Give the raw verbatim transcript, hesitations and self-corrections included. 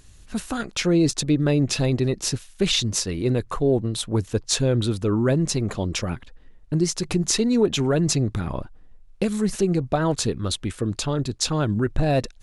The factory is to be maintained in its efficiency in accordance with the terms of the renting contract and is to continue its renting power. Everything about it must be from time to time repaired